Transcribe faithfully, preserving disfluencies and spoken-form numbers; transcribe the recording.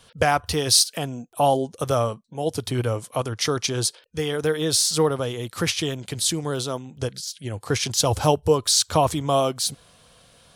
Baptists and all the multitude of other churches, there there is sort of a, a Christian consumerism that's, you know, Christian self-help books, coffee mugs,